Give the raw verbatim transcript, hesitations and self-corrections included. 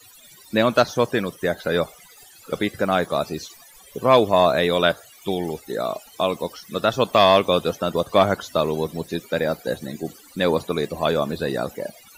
ne on tässä sotinut, tiiäksä, jo, jo pitkän aikaa. Siis rauhaa ei ole tullut ja alkoks, no tässä sota alkoi jostain tuhatkahdeksansataaluvulta, mutta sitten periaatteessa niin kuin Neuvostoliiton hajoamisen jälkeen